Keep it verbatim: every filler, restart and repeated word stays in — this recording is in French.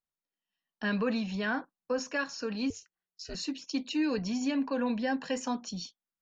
Un Bolivien, Óscar Solís, se substitue au dixième Colombien pressenti.